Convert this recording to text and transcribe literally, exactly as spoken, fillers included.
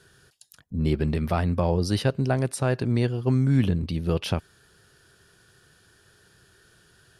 Neben dem Weinbau sicherten lange Zeit mehrere Mühlen die Wirtschaft.